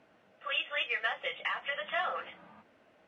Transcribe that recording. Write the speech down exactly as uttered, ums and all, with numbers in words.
Please leave your message after the tone.